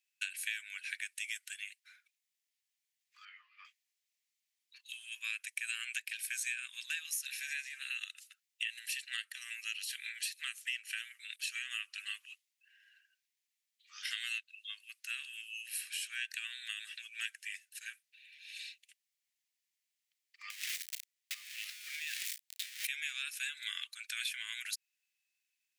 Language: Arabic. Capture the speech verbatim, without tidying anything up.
الافلام والحاجات دي جدا يعني. وبعد كده عندك الفيزياء. والله بص الفيزياء دي بقى يعني مشيت مع كذا مدرس، مشيت مع اثنين فاهم، شوية مع عبد المعبود محمد عبد المعبود ده، وشوية كمان مع محمود مجدي فاهم. كيميا بقى فاهم، مع كنت ماشي مع عمرو